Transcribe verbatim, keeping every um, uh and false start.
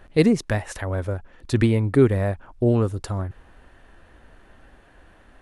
It is best, however, to be in good air all of the time.